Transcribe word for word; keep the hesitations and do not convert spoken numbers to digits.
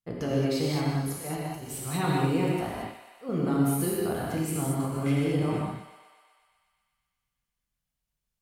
döljer sig hemmets skräckis och hemligheter, undanstupade tills någon kommer och rider dem.